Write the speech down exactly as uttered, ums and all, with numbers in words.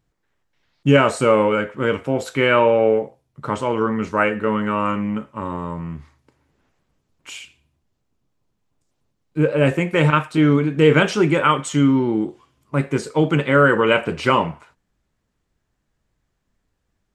Yeah, so like we had a full scale across all the rooms riot going on. Um, I think they have to, they eventually get out to like this open area where they have to jump.